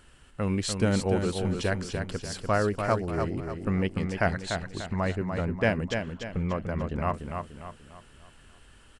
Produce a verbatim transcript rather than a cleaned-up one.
Only stern orders from Jackson kept his fiery cavalry from making attacks which might have done damage, but not damage enough.